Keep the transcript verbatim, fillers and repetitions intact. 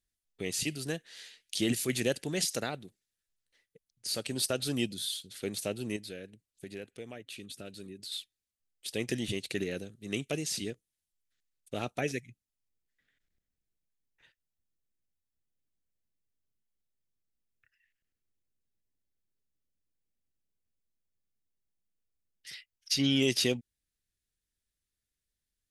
conhecidos, né? Que ele foi direto pro mestrado, só que nos Estados Unidos. Foi nos Estados Unidos, velho. Foi direto pro M I T nos Estados Unidos. De tão inteligente que ele era. E nem parecia. Falei, rapaz, é que- tinha, tinha.